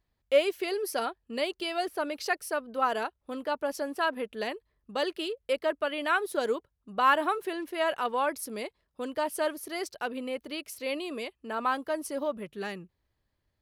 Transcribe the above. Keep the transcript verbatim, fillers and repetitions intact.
एहि फिल्मसँ नहि केवल समीक्षकसब द्वारा हुनका प्रशंसा भेटलनि बल्कि एकर परिणामस्वरूप बारहम फिल्मफेयर अवार्ड्समे हुनका सर्वश्रेष्ठ अभिनेत्रीक श्रेणीमे नामांकन सेहो भेटलनि।